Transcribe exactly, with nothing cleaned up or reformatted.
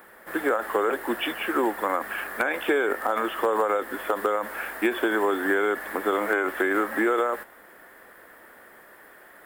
بگیرن کارهای کوچیک شروع بکنم، نه اینکه هنوز کار بلد نیستم برم یه سری بازیگر مثلا حرفه‌ای رو بیارم